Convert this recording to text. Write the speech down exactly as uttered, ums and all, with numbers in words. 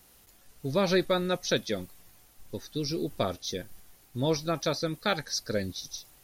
Uważaj pan na przeciąg — powtórzył uparcie. — Można czasem kark skręcić.